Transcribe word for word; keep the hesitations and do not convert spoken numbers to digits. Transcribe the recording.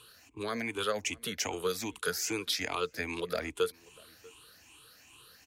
oamenii deja au citit și au văzut că sunt și alte modalități